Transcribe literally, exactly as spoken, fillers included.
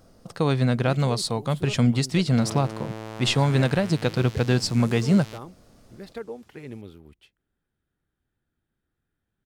сладкого виноградного сока, причем действительно сладкого. В пищевом винограде, который продается в магазинах,